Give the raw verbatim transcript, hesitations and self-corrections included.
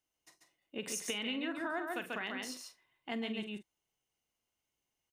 expanding your current footprint, and then you